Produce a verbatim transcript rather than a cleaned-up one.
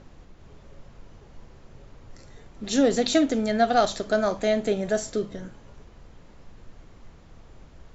джой зачем ты мне наврал что канал тнт недоступен